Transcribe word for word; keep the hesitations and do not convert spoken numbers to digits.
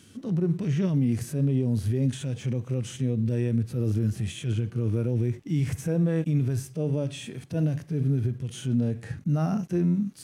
na dobrym poziomie i chcemy ją zwiększać. Rokrocznie oddajemy coraz więcej ścieżek rowerowych i chcemy inwestować w ten aktywny wypoczynek na tym,